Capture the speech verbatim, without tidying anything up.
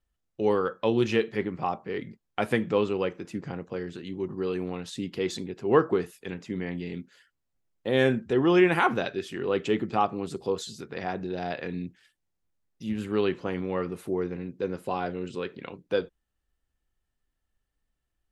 or a legit pick and pop big. I think those are like the two kind of players that you would really want to see Kaysen get to work with in a two-man game. And they really didn't have that this year. Like Jacob Toppin was the closest that they had to that. And he was really playing more of the four than, than the five. It was like, you know, that